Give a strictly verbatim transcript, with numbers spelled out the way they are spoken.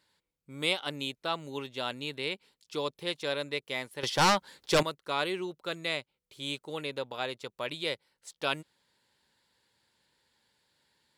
में अनीता मूरजानी दे चौथे चरण दे कैंसर शा चमत्कारी रूप कन्नै ठीक होने दे बारे च पढ़ियै सटन्न ।